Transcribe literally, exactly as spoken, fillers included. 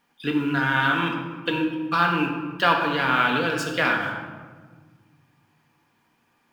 ริมน้ำเป็นบ้านเจ้าพระยาหรืออะไรสักอย่าง